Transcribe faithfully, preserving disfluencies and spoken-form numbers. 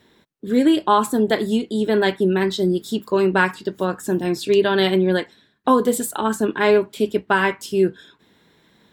really awesome that you even, like you mentioned, you keep going back to the book, sometimes read on it, and you're like, oh, this is awesome. I'll take it back to